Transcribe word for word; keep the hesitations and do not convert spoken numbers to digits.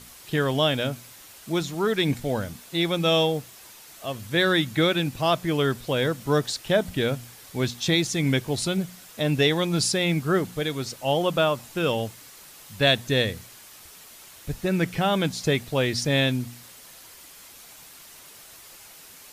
Carolina, was rooting for him, even though a very good and popular player, Brooks Koepka, was chasing Mickelson, and they were in the same group. But it was all about Phil that day. But then the comments take place, and